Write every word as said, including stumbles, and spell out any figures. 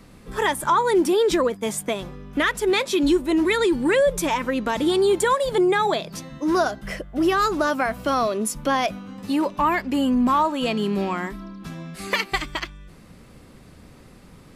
Put us all in danger with this thing. Not to mention you've been really rude to everybody and you don't even know it. Look, we all love our phones, but... You aren't being Molly anymore.